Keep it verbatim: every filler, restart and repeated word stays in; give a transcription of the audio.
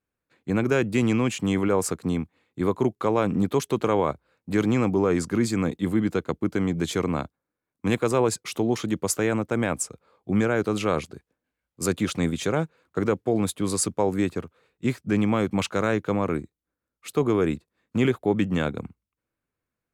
Иногда день и ночь не являлся к ним, и вокруг кола не то что трава, дернина была изгрызена и выбита копытами до черна. Мне казалось, что лошади постоянно томятся, умирают от жажды. В затишные вечера, когда полностью засыпал ветер, их донимают мошкара и комары. Что говорить, нелегко беднягам.